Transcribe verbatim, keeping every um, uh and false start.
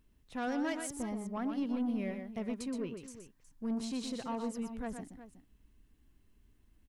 Charlie might spend one evening here every two weeks, when she should always be present.